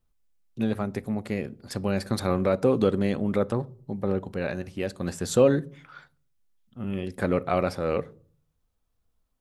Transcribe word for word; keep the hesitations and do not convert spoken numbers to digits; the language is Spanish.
El elefante como que se pone a descansar un rato, duerme un rato como para recuperar energías con este sol, eh, el calor abrasador.